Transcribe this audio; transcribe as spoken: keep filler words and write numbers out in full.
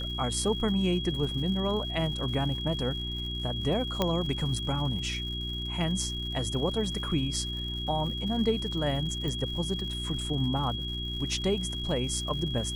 are so permeated with mineral and organic matter that their color becomes brownish. Hence, as the waters decrease, on inundated lands is deposited fruitful mud, which takes the place of the best